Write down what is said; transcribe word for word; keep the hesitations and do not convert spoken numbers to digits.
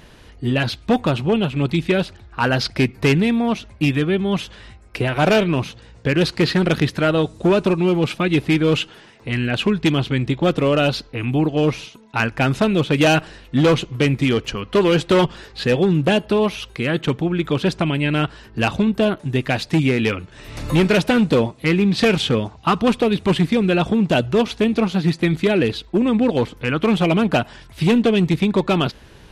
las pocas buenas noticias a las que tenemos y debemos que agarrarnos, pero es que se han registrado cuatro nuevos fallecidos en las últimas veinticuatro horas en Burgos, alcanzándose ya los veintiocho. Todo esto según datos que ha hecho públicos esta mañana la Junta de Castilla y León. Mientras tanto, el Imserso ha puesto a disposición de la Junta dos centros asistenciales, uno en Burgos, el otro en Salamanca, ciento veinticinco camas.